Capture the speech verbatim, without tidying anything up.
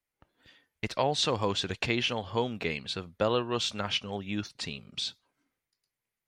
It also hosted occasional home games of Belarus national youth teams.